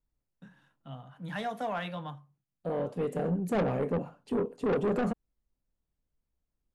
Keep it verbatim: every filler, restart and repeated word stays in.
啊，你还要再来一个吗？呃，对，咱再来一个吧。就就我觉得刚才。